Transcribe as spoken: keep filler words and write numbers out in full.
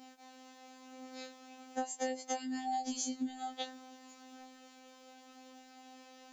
Поставь таймер на десять минут.